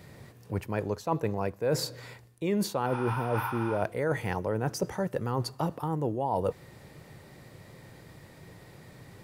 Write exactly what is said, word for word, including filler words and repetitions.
which might look something like this. Inside we have the uh, air handler, and that's the part that mounts up on the wall. That